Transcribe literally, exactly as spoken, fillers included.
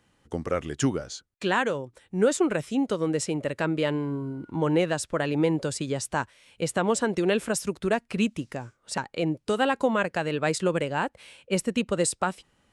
Comprar lechugas. Claro, no es un recinto donde se intercambian monedas por alimentos y ya está. Estamos ante una infraestructura crítica. O sea, en toda la comarca del Baix Llobregat, este tipo de espacio